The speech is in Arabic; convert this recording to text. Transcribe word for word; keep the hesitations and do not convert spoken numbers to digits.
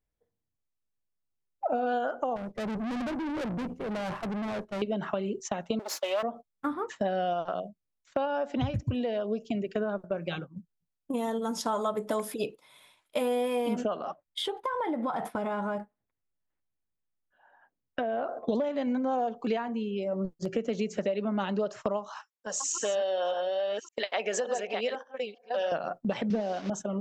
آآ آه، كان من بابي هو البيت إلى حدٍ ما تقريبًا حوالي ساعتين بالسيارة، أها. ف ففي نهاية كل weekend كده بارجع لهم. يالّا إن شاء الله بالتوفيق. إن آمم، شاء الله. شو بتعمل بوقت فراغك؟ آآ والله لإن أنا الكلية عندي مذاكرتها جيد، فتقريبًا ما عندي وقت فراغ، بس أها. في الأجازات بقى الكبيرة آآ باحب مثلًا